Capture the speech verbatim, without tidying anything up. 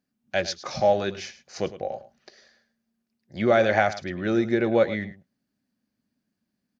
as college football. You either have to be really good at what you